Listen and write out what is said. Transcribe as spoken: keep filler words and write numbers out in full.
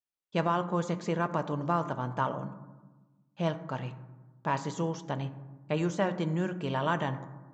ja valkoiseksi rapatun valtavan talon. Helkkari, pääsi suustani ja jysäytin nyrkillä ladan